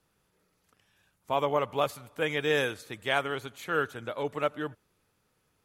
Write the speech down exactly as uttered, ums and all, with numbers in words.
Father, what a blessed thing it is to gather as a church and to open up your